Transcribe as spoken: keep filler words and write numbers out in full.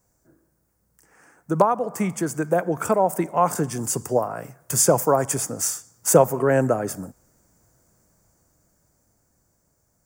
The Bible teaches that that will cut off the oxygen supply to self-righteousness, self-aggrandizement.